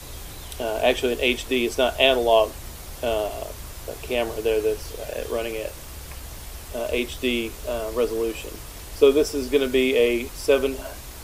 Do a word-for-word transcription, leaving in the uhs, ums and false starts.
uh, actually an H D. It's not analog uh, camera there that's uh, running at uh, H D uh, resolution. So this is going to be a seven